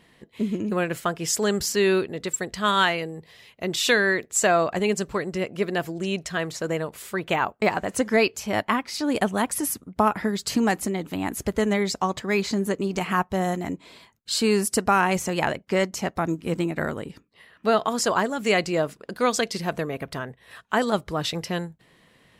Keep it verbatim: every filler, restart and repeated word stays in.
Mm-hmm. He wanted a funky slim suit and a different tie and, and shirt. So I think it's important to give enough lead time so they don't freak out. Yeah, that's a great tip. Actually, Alexis bought hers two months in advance, but then there's alterations that need to happen and shoes to buy. So yeah, a good tip on getting it early. Well, also, I love the idea of girls like to have their makeup done. I love Blushington.